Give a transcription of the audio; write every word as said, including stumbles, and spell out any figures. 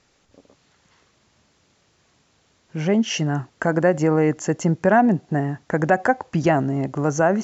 Женщина, когда делается темпераментная, когда как пьяные, глаза